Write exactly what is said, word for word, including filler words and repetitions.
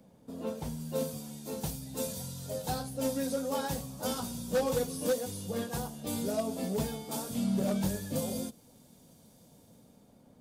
That's the reason why I fall obsessed when I love women.